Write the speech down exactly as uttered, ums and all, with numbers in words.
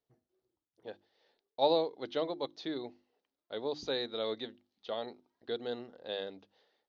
Yeah. Although with Jungle Book two, I will say that I will give John Goodman and